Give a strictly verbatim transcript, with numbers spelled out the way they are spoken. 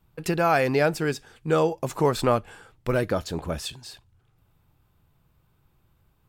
Did I? And the answer is no, of course not. But I got some questions.